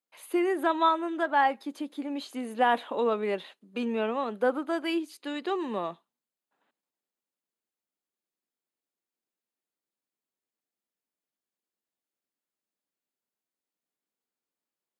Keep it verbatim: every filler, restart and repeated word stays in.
Senin zamanında belki çekilmiş diziler olabilir, bilmiyorum ama Dadı Dadı'yı hiç duydun mu?